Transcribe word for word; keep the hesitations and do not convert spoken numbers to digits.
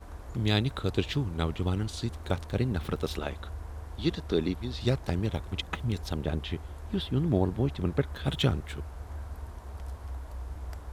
میانہ خٲطرٕ چھ نوجوانن سۭتۍ کتھ کرٕنۍ نفرتس لایق یہِ نہٕ تعلیم ہنٛز یا تمہِ رقمٕچ اہمیت سمجان چھِ یُس یہنٛد مول موج تمن پیٹھ خرچان چُھ۔